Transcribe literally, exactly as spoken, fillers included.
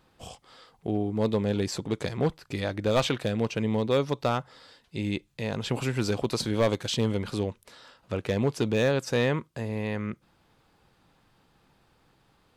הוא מאוד דומה לעיסוק בקיימות, כי ההגדרה של קיימות שאני מאוד אוהב אותה, היא, אנשים חושבים שזה איכות הסביבה וקשים ומחזור, אבל קיימות זה בעצם